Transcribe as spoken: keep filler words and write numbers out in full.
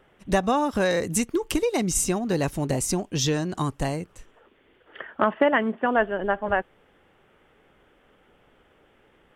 D'abord, euh, dites-nous, quelle est la mission de la Fondation Jeunes en tête? En fait, la mission de la, la Fondation